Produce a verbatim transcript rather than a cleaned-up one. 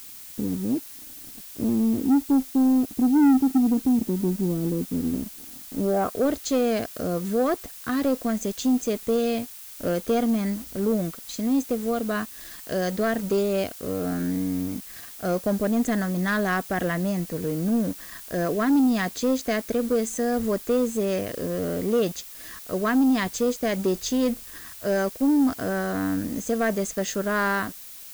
brevet este să privim un pic mai departe de ziua alegerilor. Orice vot are consecințe pe termen lung și nu este vorba doar de componența nominală a Parlamentului, nu. Oamenii aceștia trebuie să voteze legi. Oamenii aceștia decid cum se va desfășura